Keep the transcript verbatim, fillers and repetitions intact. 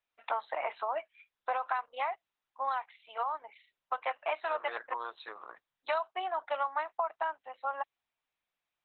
Entonces, eso es. Pero cambiar con acciones. Porque eso es lo que... Con acciones. Yo opino que lo más importante son las